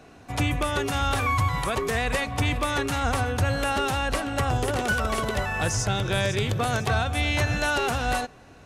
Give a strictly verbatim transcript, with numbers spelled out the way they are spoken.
की बनाल वतेरे की बनाल रला रला असा गरीबां दा वी अल्लाह